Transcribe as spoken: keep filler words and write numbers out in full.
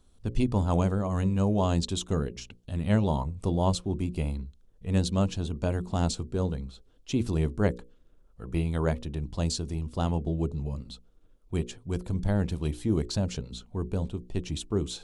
The people, however, are in no wise discouraged, and ere long the loss will be gain, inasmuch as a better class of buildings, chiefly of brick, are being erected in place of the inflammable wooden ones, which, with comparatively few exceptions, were built of pitchy spruce.